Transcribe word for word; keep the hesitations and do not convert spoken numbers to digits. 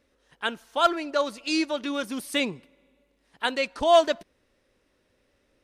and following those evildoers who sing. And they call the